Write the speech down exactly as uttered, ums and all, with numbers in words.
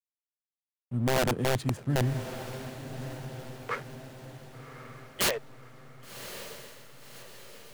We made it eighty-three.